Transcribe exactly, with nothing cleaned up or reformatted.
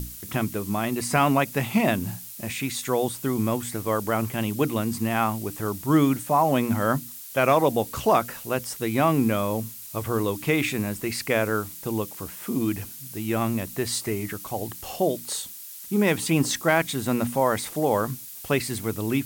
attempt of mine to sound like the hen as she strolls through most of our Brown County woodlands now with her brood following her. That audible cluck lets the young know of her location as they scatter to look for food. The young at this stage are called poults. You may have seen scratches on the forest floor, places where the leaf